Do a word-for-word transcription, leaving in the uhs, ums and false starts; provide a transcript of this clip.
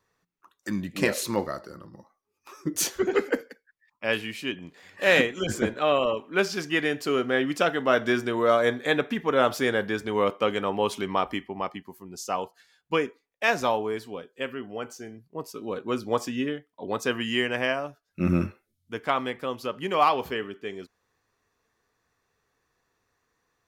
And you can't yep. smoke out there no more. As you shouldn't. Hey, listen, uh, let's just get into it, man. We're talking about Disney World, and, and the people that I'm seeing at Disney World thugging are mostly my people, my people from the South. But as always, what, every once in, once, what, was once a year or once every year and a half, mm-hmm. the comment comes up. You know, our favorite thing is